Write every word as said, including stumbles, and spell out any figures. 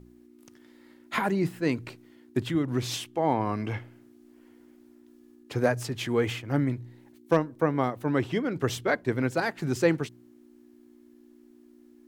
How do you think that you would respond to that situation? I mean, from from a, from a human perspective, and it's actually the same perspective.